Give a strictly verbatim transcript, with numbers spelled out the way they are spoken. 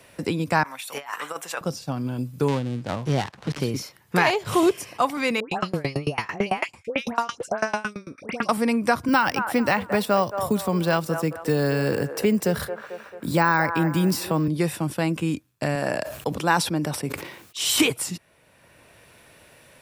het in je kamer stopt. Ja. Want dat is ook altijd zo'n doorn in het oog. Ja, precies. Oké, okay, goed. Overwinning. Overwinning, ja. ja. Ik had um, overwinning. Ik dacht, nou, ik vind het eigenlijk best wel goed voor mezelf dat ik de twintig jaar in dienst van juf van Frankie... Uh, op het laatste moment dacht ik, shit...